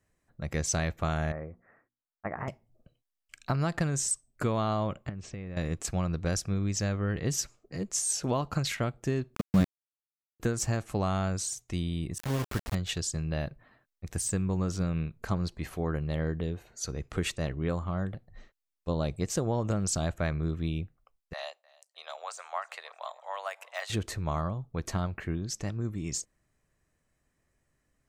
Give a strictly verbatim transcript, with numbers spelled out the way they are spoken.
like a sci-fi. Like I, I'm not gonna go out and say that it's one of the best movies ever. It's it's well constructed, but like it does have flaws. The it's a little pretentious in that like the symbolism comes before the narrative, so they push that real hard. But like it's a well done sci-fi movie that, you know, wasn't marketed well. Or like Edge of Tomorrow with Tom Cruise. That movie is